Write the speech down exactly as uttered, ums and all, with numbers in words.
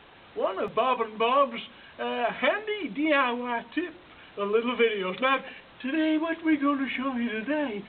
one of Bob and Bob's uh, handy D I Y tip uh, little videos. Now, today, what we're going to show you today